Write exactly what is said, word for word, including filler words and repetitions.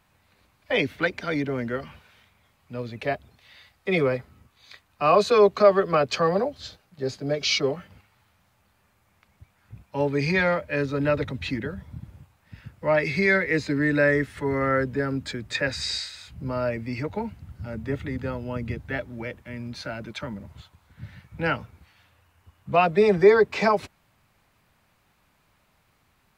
Hey, Flake, how you doing, girl? Nosy cat. Anyway, I also covered my terminals just to make sure. Over here is another computer. Right here is the relay for them to test my vehicle. I definitely don't want to get that wet inside the terminals. Now, by being very careful